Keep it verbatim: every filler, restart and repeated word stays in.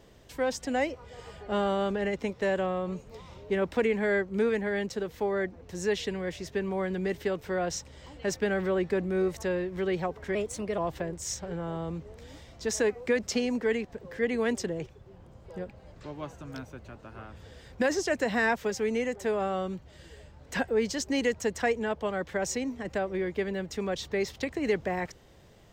for us tonight. Um, and I think that, um, you know, putting her, moving her into the forward position where she's been more in the midfield for us has been a really good move to really help create some good offense. And um, just a good team, gritty, gritty win today. Yep. What was the message at the half? Message at the half was we needed to, um, t- we just needed to tighten up on our pressing. I thought we were giving them too much space, particularly their backs.